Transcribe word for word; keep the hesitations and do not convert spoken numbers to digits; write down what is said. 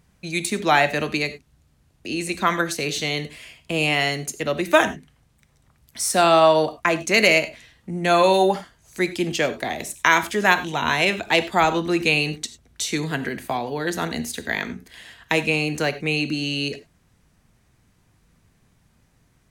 YouTube Live. It'll be a easy conversation and it'll be fun. So I did it. No freaking joke, guys. After that live, I probably gained two hundred followers on Instagram. I gained like maybe